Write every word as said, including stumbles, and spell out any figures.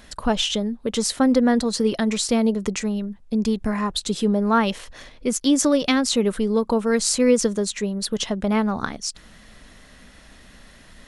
question, which is fundamental to the understanding of the dream, indeed perhaps to human life, is easily answered if we look over a series of those dreams which have been analyzed.